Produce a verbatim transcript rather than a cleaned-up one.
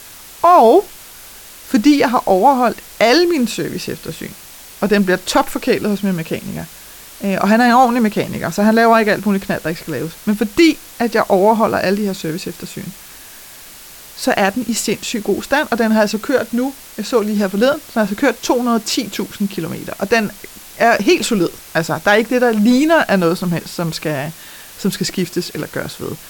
og fordi jeg har overholdt alle mine serviceeftersyn, og den bliver topforkælet hos min mekaniker. Og han er en ordentlig mekaniker, så han laver ikke alt muligt knald, der ikke skal laves. Men fordi at jeg overholder alle de her serviceeftersyn, så er den i sindssygt god stand, og den har altså kørt nu, jeg så lige her forleden, den har altså kørt to hundrede og ti tusind kilometer, og den er helt solid. Altså, der er ikke det, der ligner af noget som helst, som skal, som skal skiftes eller gøres ved.